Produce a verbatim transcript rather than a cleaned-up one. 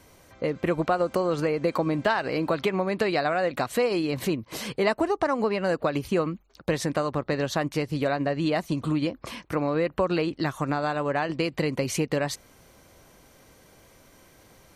eh, preocupado todos de, de comentar en cualquier momento y a la hora del café y en fin. El acuerdo para un gobierno de coalición presentado por Pedro Sánchez y Yolanda Díaz incluye promover por ley la jornada laboral de treinta y siete horas